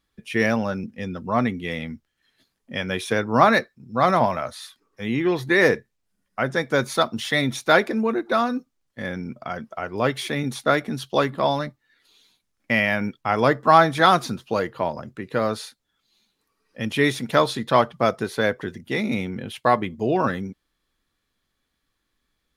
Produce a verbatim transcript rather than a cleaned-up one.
Jalen in the running game, and they said, run it, run on us. The Eagles did. I think that's something Shane Steichen would have done, and I, I like Shane Steichen's play calling, and I like Brian Johnson's play calling because, and Jason Kelce talked about this after the game, it's probably boring.